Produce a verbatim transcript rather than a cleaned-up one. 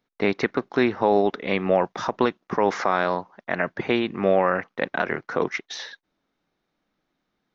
They typically hold a more public profile and are paid more than other coaches.